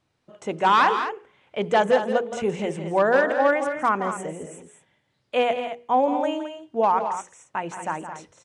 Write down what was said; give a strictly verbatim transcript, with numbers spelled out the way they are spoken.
to God. It doesn't look to his word or his promises. It only walks by sight.